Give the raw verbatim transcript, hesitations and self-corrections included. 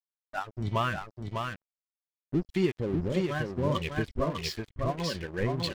Thousands miles, miles. This vehicle won't last long if it's falling to range.